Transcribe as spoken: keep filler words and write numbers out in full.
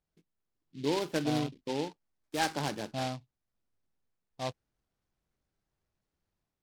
दो सदनी हाँ, को क्या कहा जाता है? हाँ,